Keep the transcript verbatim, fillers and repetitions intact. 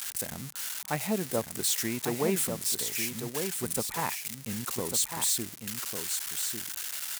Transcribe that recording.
Then, I headed up the street away from the station, with the pack in close pursuit.